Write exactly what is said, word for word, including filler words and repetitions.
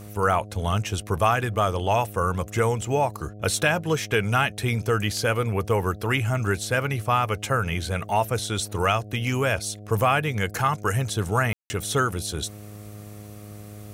for Out to Lunch is provided by the law firm of Jones Walker, established in nineteen thirty-seven with over three hundred seventy-five attorneys and offices throughout the U S, providing a comprehensive range of services.